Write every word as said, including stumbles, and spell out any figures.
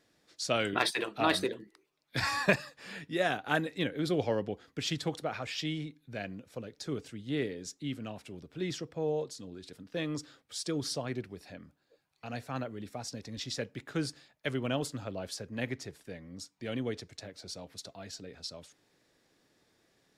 So nicely done. Um, nicely done. Yeah, and you know, it was all horrible, but she talked about how she then for like two or three years, even after all the police reports and all these different things, still sided with him. And I found that really fascinating. And she said because everyone else in her life said negative things, the only way to protect herself was to isolate herself.